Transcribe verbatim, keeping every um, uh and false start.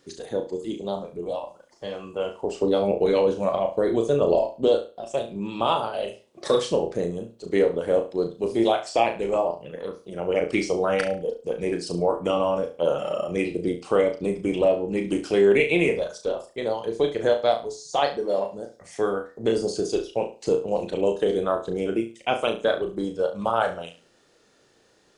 is to help with economic development. And uh, of course, we, all, we always want to operate within the law. But I think my personal opinion to be able to help would, would be like site development. If, you know, we had a piece of land that, that needed some work done on it, uh, needed to be prepped, needed to be leveled, needed to be cleared, any of that stuff. You know, if we could help out with site development for businesses that want to, wanting to locate in our community, I think that would be the my main